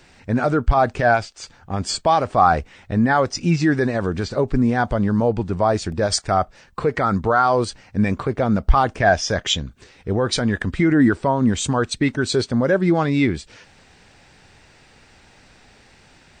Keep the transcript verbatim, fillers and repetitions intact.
and other podcasts on Spotify. And now it's easier than ever. Just open the app on your mobile device or desktop, click on Browse, and then click on the podcast section. It works on your computer, your phone, your smart speaker system, whatever you want to use.